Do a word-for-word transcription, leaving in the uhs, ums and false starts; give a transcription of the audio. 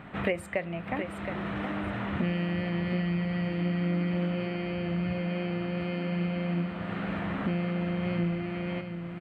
press करने का press करने का